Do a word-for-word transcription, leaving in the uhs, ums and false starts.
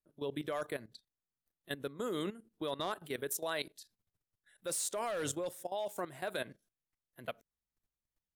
will be darkened, and the moon will not give its light. The stars will fall from heaven, and the